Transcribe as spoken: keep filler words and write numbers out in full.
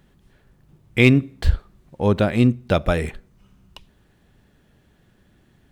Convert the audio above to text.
Ent oder Ent dabei.